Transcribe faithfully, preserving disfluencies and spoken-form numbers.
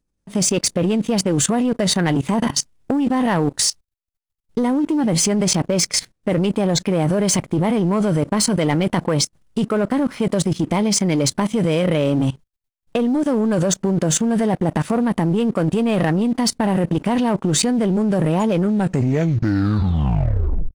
y experiencias de usuario personalizadas, U I barra U X. La última versión de Shapesk permite a los creadores activar el modo de paso de la MetaQuest y colocar objetos digitales en el espacio de R M. El modo uno punto dos punto uno de la plataforma también contiene herramientas para replicar la oclusión del mundo real en un material de